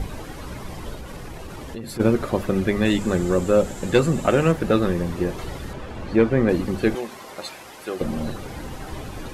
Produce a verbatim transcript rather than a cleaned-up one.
You see that coffin thing there? You can like rub that. It doesn't. I don't know if it does anything yet. The other thing that you can tickle, I still don't know.